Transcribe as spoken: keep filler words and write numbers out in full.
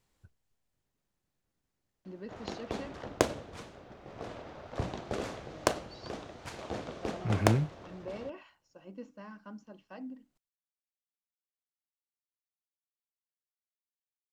لبست الشبشب. مهم. امبارح صحيت الساعة خمسة الفجر